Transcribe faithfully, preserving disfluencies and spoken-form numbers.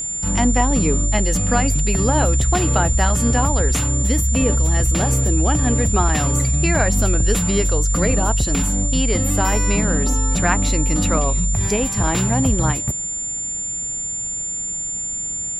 and value, and is priced below twenty-five thousand dollars. This vehicle has less than one hundred miles. Here are some of this vehicle's great options: heated side mirrors, traction control, daytime running lights,